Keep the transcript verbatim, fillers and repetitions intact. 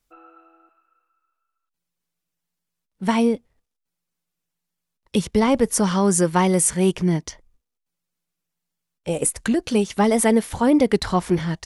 Weil. Ich bleibe zu Hause, weil es regnet. Er ist glücklich, weil er seine Freunde getroffen hat.